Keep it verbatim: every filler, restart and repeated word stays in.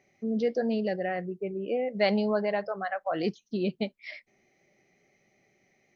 मुझे तो नहीं लग रहा है अभी के लिए, वेन्यू वगैरह तो हमारा कॉलेज की है।